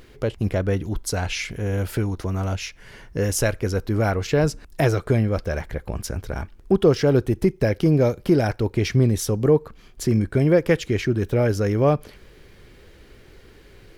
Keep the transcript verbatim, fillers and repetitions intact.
Inkább egy utcás, főútvonalas szerkezetű város ez. Ez a könyv a terekre koncentrál. Utolsó előtti titel Kinga Kilátók és miniszobrok című könyve, Kecskés Judit rajzaival.